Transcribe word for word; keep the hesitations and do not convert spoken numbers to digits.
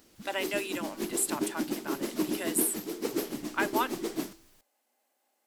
but I know you don't want me to stop talking about it because I want